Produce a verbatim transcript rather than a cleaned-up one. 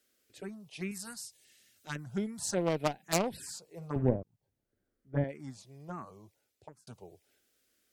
between Jesus and whomsoever else in the world, there is no possible